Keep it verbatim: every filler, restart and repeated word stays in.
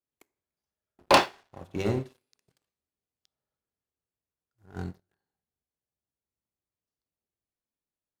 of the end, and